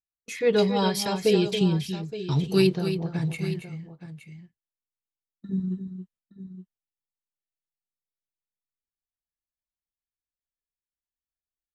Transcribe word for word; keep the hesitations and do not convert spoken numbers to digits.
去的话，消费也挺昂贵的，我感觉。嗯